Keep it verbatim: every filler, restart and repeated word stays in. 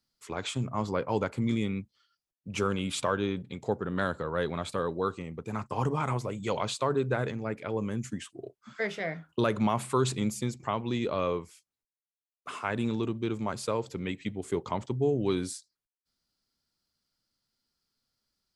reflection, I was like, oh, that chameleon journey started in corporate America, right? When I started working. But then I thought about it, I was like, yo, I started that in like elementary school. For sure. Like my first instance probably of hiding a little bit of myself to make people feel comfortable was